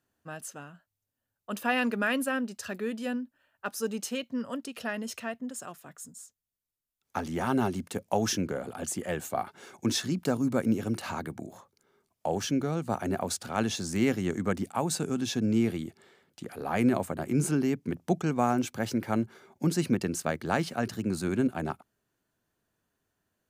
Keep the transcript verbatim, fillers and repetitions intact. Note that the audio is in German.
war und feiern gemeinsam die Tragödien, Absurditäten und die Kleinigkeiten des Aufwachsens. Aliana liebte Ocean Girl, als sie elf war, und schrieb darüber in ihrem Tagebuch. Ocean Girl war eine australische Serie über die außerirdische Neri, die alleine auf einer Insel lebt, mit Buckelwalen sprechen kann und sich mit den zwei gleichaltrigen Söhnen einer